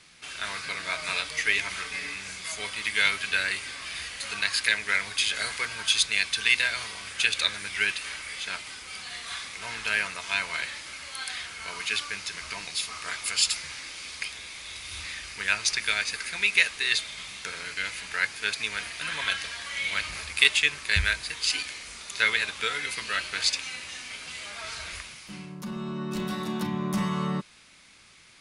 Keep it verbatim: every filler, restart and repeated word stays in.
And we've got about another three hundred forty to go today to the next campground, which is open, which is near Toledo, just under Madrid. So, a long day on the highway. Well, we've just been to McDonald's for breakfast. We asked the guy, said, can we get this burger for breakfast? And he went, in a momento. He went to the kitchen, came out and said, see. So we had a burger for breakfast.